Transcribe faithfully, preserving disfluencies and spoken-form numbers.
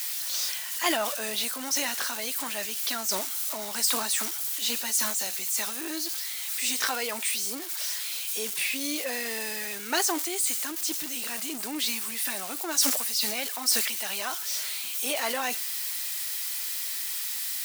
Alors, euh, j'ai commencé à travailler quand j'avais quinze ans en restauration. J'ai passé un C A P de serveuse, puis j'ai travaillé en cuisine. Et puis, euh, ma santé s'est un petit peu dégradée, donc j'ai voulu faire une reconversion professionnelle en secrétariat. Et à l'heure actuelle,